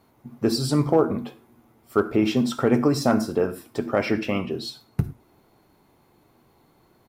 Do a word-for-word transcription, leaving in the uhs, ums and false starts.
This is important for patients critically sensitive to pressure changes.